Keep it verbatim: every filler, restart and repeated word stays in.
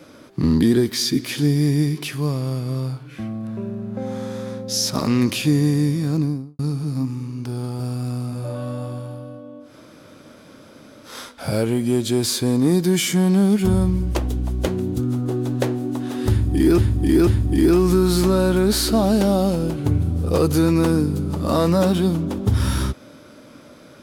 Bir eksiklik var sanki yanımda. Her gece seni düşünürüm, Yıl, yıl, yıldızları sayar, adını anarım.